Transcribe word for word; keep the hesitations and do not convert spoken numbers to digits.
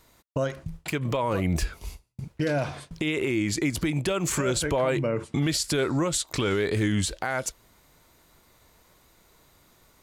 like combined. Yeah, it is. It's been done for Perfect us by combo. Mister Russ Cluett, who's at